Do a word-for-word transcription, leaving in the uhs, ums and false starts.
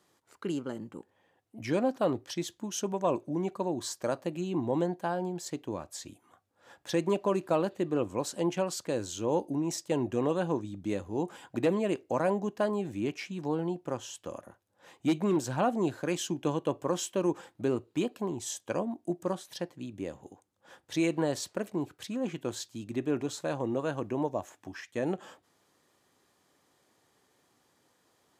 v Clevelandu. Jonathan přizpůsoboval únikovou strategii momentálním situacím. Před několika lety byl v Los Angeleské zoo umístěn do nového výběhu, kde měli orangutani větší volný prostor. Jedním z hlavních rysů tohoto prostoru byl pěkný strom uprostřed výběhu. Při jedné z prvních příležitostí, kdy byl do svého nového domova vpuštěn,